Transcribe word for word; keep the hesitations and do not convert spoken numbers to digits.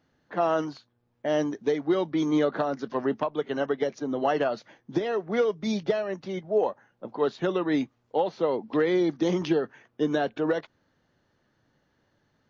cons, and they will be neocons if a Republican ever gets in the White House. There will be guaranteed war. Of course, Hillary also grave danger in that direction.